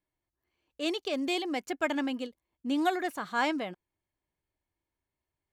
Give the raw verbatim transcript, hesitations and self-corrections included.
എനിക്ക് എന്തേലും മെച്ചപ്പെടണമെങ്കിൽ നിങ്ങളുടെ സഹായം വേണം.